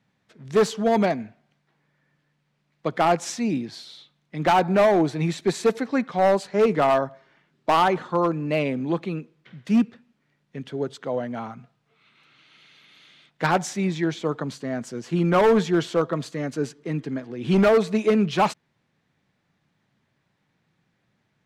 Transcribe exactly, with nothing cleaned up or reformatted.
this woman. But God sees, and God knows, and he specifically calls Hagar by her name, looking deep into what's going on. God sees your circumstances. He knows your circumstances intimately. He knows the injustice